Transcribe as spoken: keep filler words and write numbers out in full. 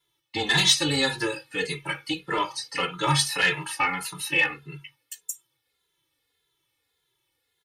Dy nijssteleafde wurdt yn praktyk brocht troch it gastfrij ûntfangen fan frjemden.